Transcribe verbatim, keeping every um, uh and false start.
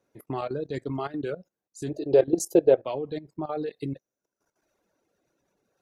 Denkmale der Gemeinde sind in der Liste der Baudenkmale in